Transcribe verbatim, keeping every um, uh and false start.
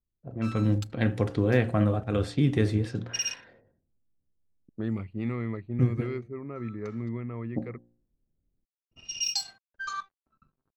También por el portugués, cuando vas a los sitios y eso. Me imagino, me imagino, debe Ujú. ser una habilidad muy buena. Oye, Carlos,